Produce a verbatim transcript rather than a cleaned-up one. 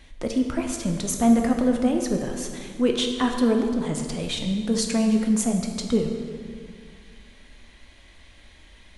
that he pressed him to spend a couple of days with us, which, after a little hesitation, the stranger consented to do.